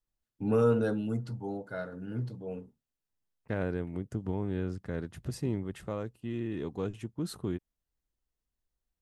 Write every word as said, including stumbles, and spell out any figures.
Mano, é muito bom, cara, muito bom. Cara, é muito bom mesmo, cara. Tipo assim, vou te falar que eu gosto de cuscuz.